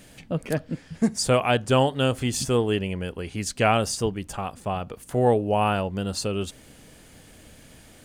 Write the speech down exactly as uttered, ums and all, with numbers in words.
Okay. So I don't know if he's still leading in Italy. He's got to still be top five. But for a while, Minnesota's